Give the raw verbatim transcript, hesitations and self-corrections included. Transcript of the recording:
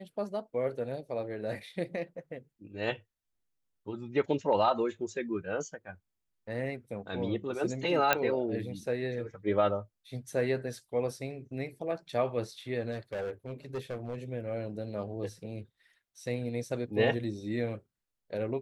A gente passa da porta, né? Falar a verdade. né? Tudo dia controlado hoje com segurança, cara. É, então, A minha, pô, pelo você menos, lembra tem que, lá, tem pô, a gente um saía, segurança privada lá. a gente saía da escola sem nem falar tchau pras tia, né, cara? Como que deixava um monte de menor andando na rua assim, sem nem saber pra onde Né? eles iam? Era